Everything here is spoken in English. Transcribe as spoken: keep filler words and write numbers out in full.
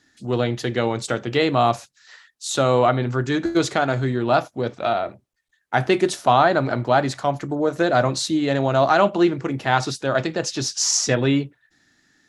willing to go and start the game off. So, I mean, Verdugo is kind of who you're left with. Uh, I think it's fine. I'm, I'm glad he's comfortable with it. I don't see anyone else. I don't believe in putting Casas there. I think that's just silly.